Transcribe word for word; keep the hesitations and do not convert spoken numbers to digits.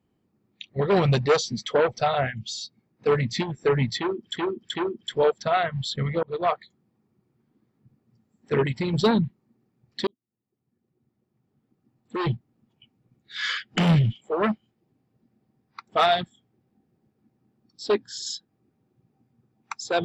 We're going the distance twelve times. thirty-two, thirty-two, two, two, twelve times. Here we go. Good luck. thirty teams in. Two, three, four, five, six, seven.